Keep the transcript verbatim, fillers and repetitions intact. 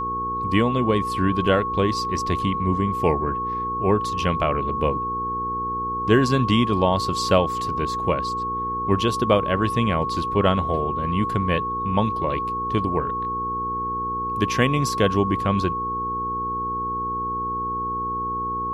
The only way through the dark place is to keep moving forward, or to jump out of the boat. There is indeed a loss of self to this quest, where just about everything else is put on hold and you commit, monk-like, to the work. The training schedule becomes a